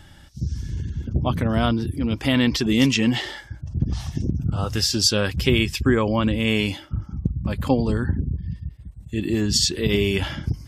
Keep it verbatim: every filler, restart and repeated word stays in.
walking around. I'm going to pan into the engine. Uh, this is a K three oh one A bipolar. It is a